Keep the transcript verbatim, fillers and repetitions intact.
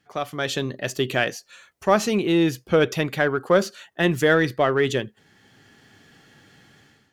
CloudFormation S D Ks. Pricing is per ten K request and varies by region.